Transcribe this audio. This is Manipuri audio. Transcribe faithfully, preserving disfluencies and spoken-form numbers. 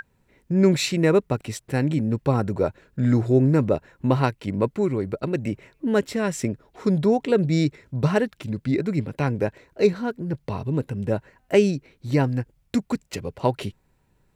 ꯅꯨꯡꯁꯤꯅꯕ ꯄꯥꯀꯤꯁꯇꯥꯟꯒꯤ ꯅꯨꯄꯥꯗꯨꯒ ꯂꯨꯍꯣꯡꯅꯕ ꯃꯍꯥꯛꯀꯤ ꯃꯄꯨꯔꯣꯏꯕ ꯑꯃꯗꯤ ꯃꯆꯥꯁꯤꯡ ꯍꯨꯟꯗꯣꯛꯂꯝꯕꯤ ꯚꯥꯔꯠꯀꯤ ꯅꯨꯄꯤ ꯑꯗꯨꯒꯤ ꯃꯇꯥꯡꯗ ꯑꯩꯍꯥꯛꯅ ꯄꯥꯕ ꯃꯇꯝꯗ ꯑꯩ ꯌꯥꯝꯅ ꯇꯨꯀꯠꯆꯕ ꯐꯥꯎꯈꯤ ꯫